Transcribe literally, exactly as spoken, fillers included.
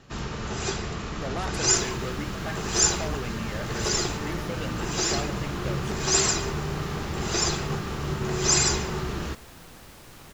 The latter two were reconnected the following year as Buford and the Developing Coast.